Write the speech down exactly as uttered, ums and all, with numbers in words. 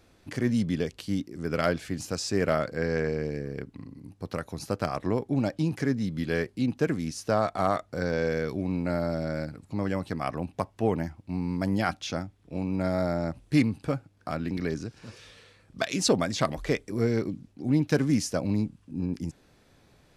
incredibile, chi vedrà il film stasera eh, potrà constatarlo, una incredibile intervista a eh, un, uh, come vogliamo chiamarlo, un pappone, un magnaccia, un uh, pimp all'inglese. Beh, insomma, diciamo che uh, un'intervista un in, in,